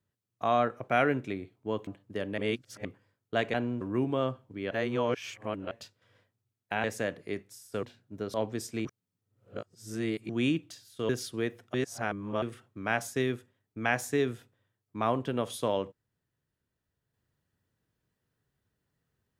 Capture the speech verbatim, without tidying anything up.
are apparently working their makes him like an rumor via Ayosh on it. As I said, it's uh, this obviously uh, the wheat, so this with this massive, massive, massive mountain of salt